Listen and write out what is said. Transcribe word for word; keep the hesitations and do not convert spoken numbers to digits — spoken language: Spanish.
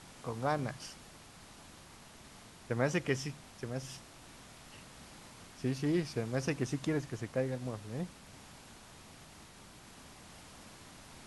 con ganas. Se me hace que sí, se me hace... Sí, sí, se me hace que sí quieres que se caiga el mueble, ¿eh?